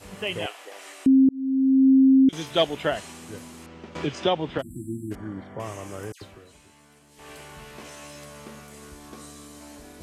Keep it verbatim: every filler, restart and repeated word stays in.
Say no. It's double track. Yeah. It's double track. If you respond, I'm not interested.